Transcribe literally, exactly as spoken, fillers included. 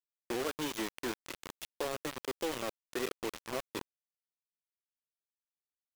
は にじゅうきゅうてんいちパーセント となっております。